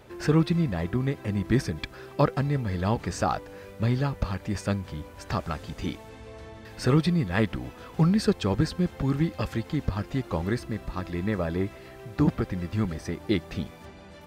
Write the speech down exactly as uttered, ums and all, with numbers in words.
सरोजिनी नायडू ने Annie Besant और अन्य महिलाओं के साथ महिला भारतीय संघ की स्थापना की थी। सरोजिनी नायडू उन्नीस सौ चौबीस में पूर्वी अफ्रीकी भारतीय कांग्रेस में भाग लेने वाले दो प्रतिनिधियों में से एक थीं।